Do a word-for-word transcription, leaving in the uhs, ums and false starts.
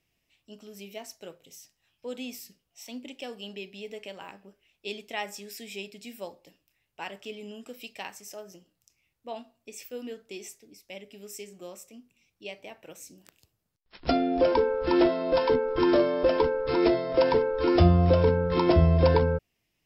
inclusive as próprias. Por isso, sempre que alguém bebia daquela água, ele trazia o sujeito de volta, para que ele nunca ficasse sozinho. Bom, esse foi o meu texto, espero que vocês gostem e até a próxima.